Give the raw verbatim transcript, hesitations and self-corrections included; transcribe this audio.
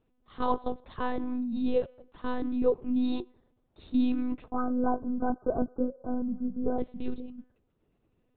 House of Tanya, Tanyokni, Team Twilight Investor Estate and G B S Building.